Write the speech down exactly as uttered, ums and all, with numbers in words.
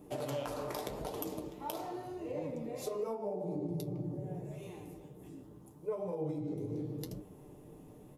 So no more weeping. No more weeping.